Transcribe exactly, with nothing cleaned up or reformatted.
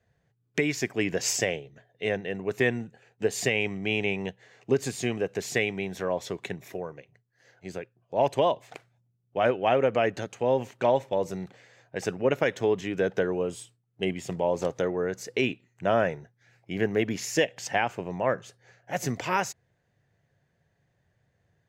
basically the same. And, and within the same meaning, let's assume that the same means are also conforming. He's like, well, all twelve. Why, why would I buy twelve golf balls? And I said, what if I told you that there was maybe some balls out there where it's eight, nine, even maybe six, half of them ours? That's impossible.